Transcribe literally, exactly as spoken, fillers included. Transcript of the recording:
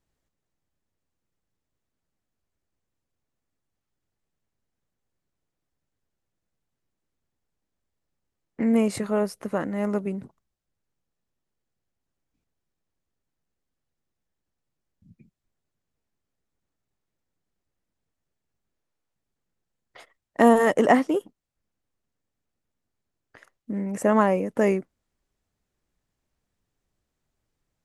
ماشي خلاص اتفقنا، يلا بينا. آه الاهلي. مم، سلام عليا طيب.